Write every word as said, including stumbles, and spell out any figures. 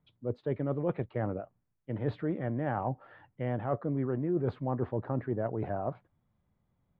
let's take another look at Canada in history and now, and how can we renew this wonderful country that we have